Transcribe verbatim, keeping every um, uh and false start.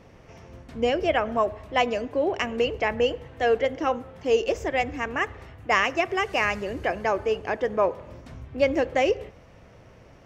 Nếu giai đoạn một là những cú ăn miếng trả miếng từ trên không thì Israel-Hamas đã giáp lá cà những trận đầu tiên ở trên bộ. Nhìn thực tế,